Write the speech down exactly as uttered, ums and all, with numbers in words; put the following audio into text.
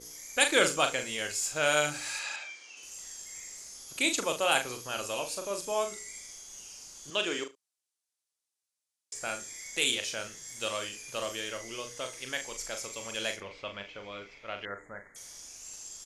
Packers Buccaneers. A két csapat találkozott már az alapszakaszban. Nagyon jó. Aztán teljesen darab, darabjaira hullottak. Én megkockáztatom, hogy a legrosszabb meccse volt Rodgersnek.